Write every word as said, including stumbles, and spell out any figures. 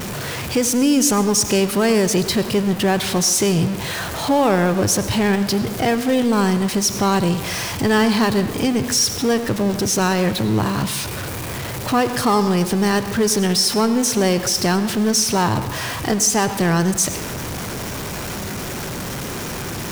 His knees almost gave way as he took in the dreadful scene. Horror was apparent in every line of his body, and I had an inexplicable desire to laugh. Quite calmly, the mad prisoner swung his legs down from the slab and sat there on its